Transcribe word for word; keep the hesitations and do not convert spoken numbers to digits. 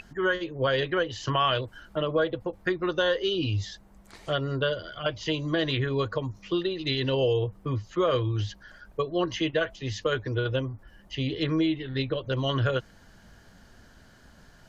great way, a great smile, and a way to put people at their ease. And uh, I'd seen many who were completely in awe, who froze, but once she'd actually spoken to them, she immediately got them on her